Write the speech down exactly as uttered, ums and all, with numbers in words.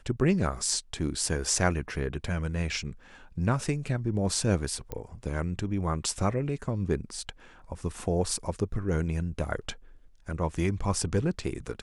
To bring us to so salutary a determination, nothing can be more serviceable than to be once thoroughly convinced of the force of the Pyrrhonian doubt, and of the impossibility that